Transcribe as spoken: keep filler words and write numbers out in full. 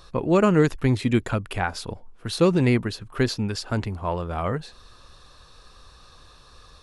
But what on earth brings you to Cub Castle? For so the neighbors have christened this hunting hall of ours.